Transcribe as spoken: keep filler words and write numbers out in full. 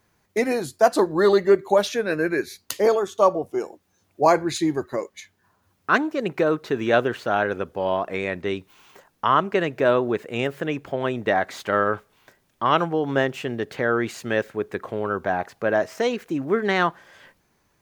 It is. That's a really good question, and it is Taylor Stubblefield, wide receiver coach. I'm going to go to the other side of the ball, Andy. I'm going to go with Anthony Poindexter. Honorable mention to Terry Smith with the cornerbacks. But at safety, we're now